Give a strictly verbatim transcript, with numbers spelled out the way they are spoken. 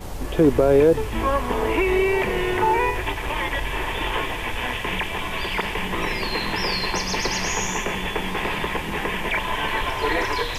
Too bad.